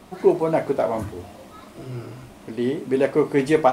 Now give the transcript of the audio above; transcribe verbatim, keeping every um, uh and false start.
Buku pun aku tak mampu. Hmm. Jadi bila aku kerja part